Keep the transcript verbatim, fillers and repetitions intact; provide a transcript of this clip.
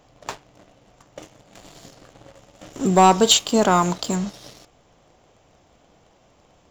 бабочки рамки